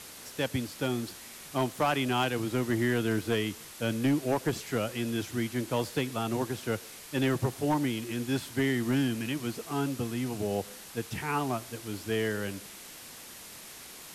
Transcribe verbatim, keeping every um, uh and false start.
stepping stones. On Friday night, I was over here. There's a, a new orchestra in this region called State Line Orchestra, and they were performing in this very room, and it was unbelievable, the talent that was there. And